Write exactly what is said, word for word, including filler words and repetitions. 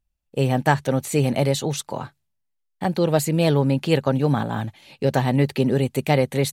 Ei hän tahtonut siihen edes uskoa. Hän turvasi mieluummin kirkon Jumalaan, jota hän nytkin yritti kädet ristiin